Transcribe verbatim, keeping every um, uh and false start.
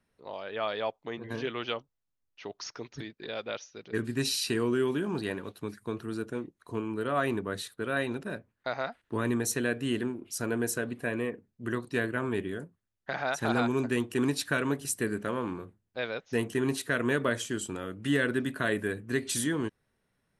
Aa, ya yapmayın Hı-hı. Yücel hocam. Çok sıkıntıydı ya dersleri. E bir de şey olayı oluyor mu? Yani otomatik kontrol zaten konuları aynı, başlıkları aynı da. Haha. Bu hani mesela diyelim sana mesela bir tane blok diyagram veriyor. Haha, Senden haha. bunun denklemini çıkarmak istedi, tamam mı? Evet. Denklemini çıkarmaya başlıyorsun abi. Bir yerde bir kaydı. Direkt çiziyor muyuz?